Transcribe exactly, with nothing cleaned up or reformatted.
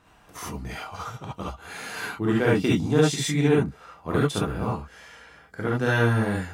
부럽네요. 우리가 이게 이 년씩 쉬기는 어렵잖아요. 그런데